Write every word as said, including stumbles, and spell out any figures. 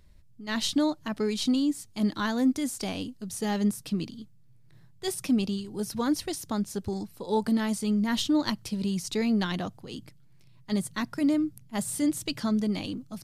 National Aborigines and Islanders Day Observance Committee. This committee was once responsible for organising national activities during NAIDOC Week, and its acronym has since become the name of